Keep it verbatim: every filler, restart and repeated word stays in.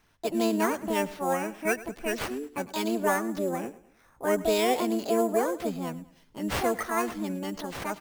It may not therefore hurt the person of any wrongdoer, or bear any ill will to him, and so cause him mental suffering.